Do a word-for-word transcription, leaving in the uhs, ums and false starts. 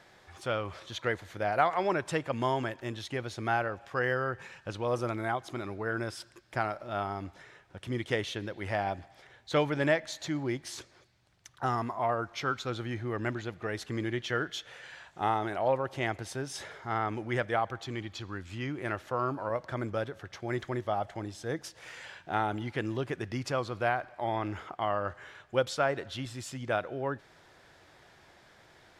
So just grateful for that. I, I want to take a moment and just give us a matter of prayer as well as an announcement and awareness kind of um, a communication that we have. So over the next two weeks, um, our church, those of you who are members of Grace Community Church, um, and all of our campuses, um, we have the opportunity to review and affirm our upcoming budget for twenty twenty-five twenty-six. Um, you can look at the details of that on our website at g c c dot org.